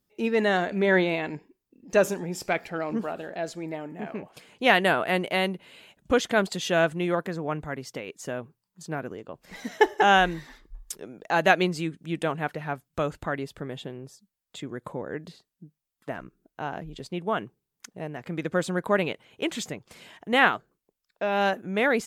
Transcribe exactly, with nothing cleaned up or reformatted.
Even uh, Marianne doesn't respect her own brother, as we now know. Yeah, no. And, and push comes to shove. New York is a one-party state, so it's not illegal. um, uh, that means you, you don't have to have both parties' permissions to record them. Uh, you just need one. And that can be the person recording it. Interesting. Now, uh, Mary